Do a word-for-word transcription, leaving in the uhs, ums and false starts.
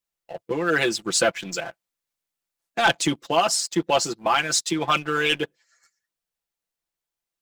What are his receptions at? Ah, two plus. Two plus is minus two hundred.